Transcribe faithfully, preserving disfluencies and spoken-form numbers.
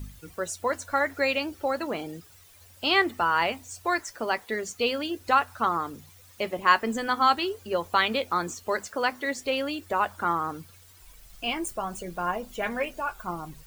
for Sports Card Grading for the win, and by sports collectors daily dot com. If it happens in the hobby, you'll find it on sports collectors daily dot com. And sponsored by gem rate dot com.